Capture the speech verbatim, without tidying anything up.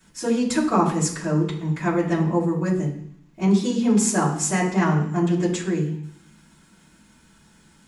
So he took off his coat and covered them over with it, and he himself sat down under the tree.